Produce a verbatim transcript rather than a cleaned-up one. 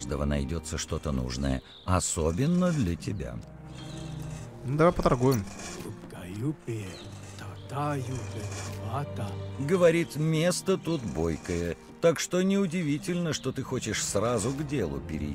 каждого найдется что-то нужное, особенно для тебя. Ну, давай поторгуем. Говорит, место тут бойкое, так что неудивительно, что ты хочешь сразу к делу перейти.